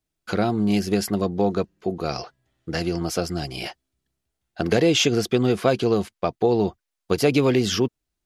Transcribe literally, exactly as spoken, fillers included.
Храм неизвестного бога пугал, давил на сознание. От горящих за спиной факелов по полу вытягивались жуткие